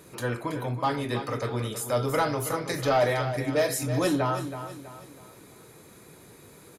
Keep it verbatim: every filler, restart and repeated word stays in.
mentre alcuni compagni del protagonista dovranno fronteggiare anche diversi duellanti